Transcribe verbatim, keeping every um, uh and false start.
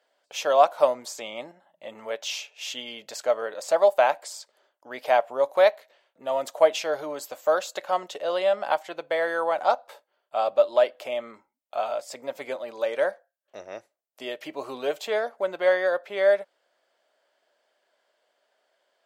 Sherlock Holmes scene in which she discovered several facts. Recap real quick. No one's quite sure who was the first to come to Ilium after the barrier went up, uh, but light came uh, significantly later. Mm-hmm. The people who lived here when the barrier appeared.